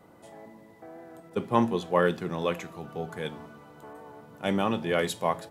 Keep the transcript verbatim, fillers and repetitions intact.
The pump was wired through an electrical bulkhead. I mounted the icebox